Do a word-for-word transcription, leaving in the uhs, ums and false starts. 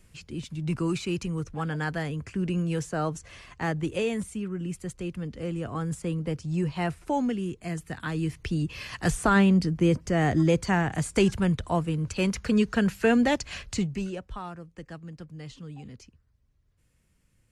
negotiating with one another, including yourselves. Uh, the A N C released a statement earlier on saying that you have formally, as the I F P, assigned that uh, letter, a statement of intent. Can you confirm that to be a part of the Government of National Unity?